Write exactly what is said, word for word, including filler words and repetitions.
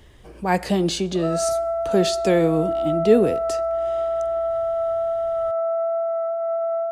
Why couldn't you just push through and do it?